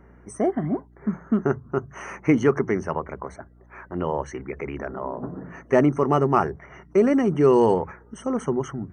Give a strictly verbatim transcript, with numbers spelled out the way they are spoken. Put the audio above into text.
Será, ¿eh? Y yo que pensaba otra cosa. No, Silvia, querida, no. Te han informado mal. Elena y yo solo somos un